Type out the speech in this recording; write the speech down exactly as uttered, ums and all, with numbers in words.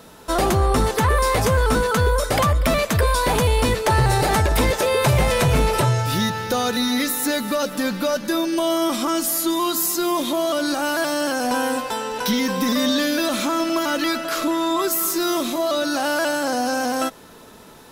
भीतरी से गद गद महसूस होला कि दिल हमार खुश होला।